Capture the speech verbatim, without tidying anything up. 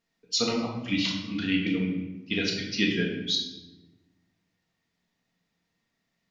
sondern auch Pflichten und Regelungen, die respektiert werden müssen.